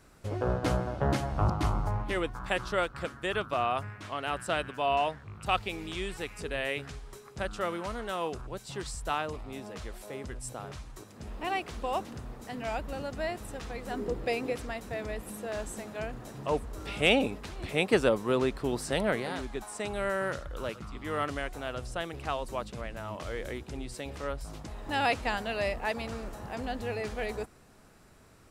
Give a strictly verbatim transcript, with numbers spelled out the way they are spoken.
Here with Petra Kvitova on Outside the Ball, talking music today. Petra, we want to know, what's your style of music, your favorite style? I like pop and rock a little bit. So, for example, Pink is my favorite uh, singer. Oh, Pink! Pink is a really cool singer, yeah. Are you a good singer? Like, if you were on American Idol, if Simon Cowell's watching right now, are, are you, can you sing for us? No, I can't really. I mean, I'm not really very good.